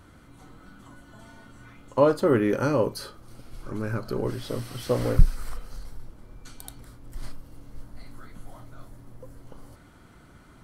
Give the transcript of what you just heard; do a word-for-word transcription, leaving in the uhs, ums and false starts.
Oh, it's already out. I may have to order some from somewhere.